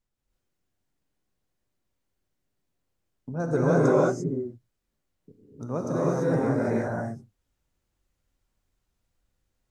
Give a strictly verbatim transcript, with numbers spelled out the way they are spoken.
لا دلوقتي، دلوقتي لا، أي حاجة، أي حاجة.